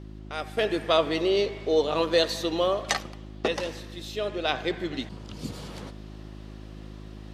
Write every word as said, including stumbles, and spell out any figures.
afin de parvenir au renversement des institutions de la République.